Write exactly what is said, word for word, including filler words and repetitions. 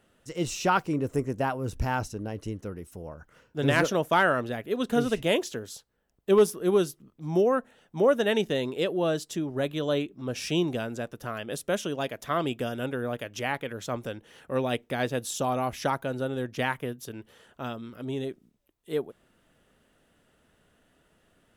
It's shocking to think that that was passed in nineteen thirty-four. The There's National a- Firearms Act. It was because of the gangsters. It was it was more more than anything, it was to regulate machine guns at the time, especially like a Tommy gun under like a jacket or something, or like guys had sawed-off shotguns under their jackets. And, um, I mean, it... it